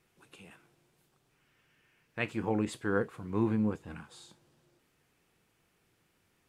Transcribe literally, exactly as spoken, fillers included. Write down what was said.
we can. Thank you, Holy Spirit, for moving within us.